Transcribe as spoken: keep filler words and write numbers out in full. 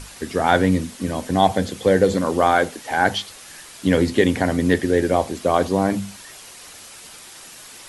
they're driving, and, you know, if an offensive player doesn't arrive detached, you know, he's getting kind of manipulated off his dodge line.